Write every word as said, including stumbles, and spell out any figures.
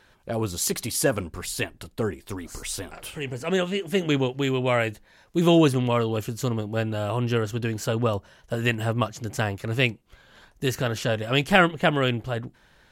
That was a sixty-seven percent to thirty-three percent. That's pretty impressive. I mean, I think we were we were worried. We've always been worried away from the tournament when uh, Honduras were doing so well that they didn't have much in the tank. And I think this kind of showed it. I mean, Cameroon played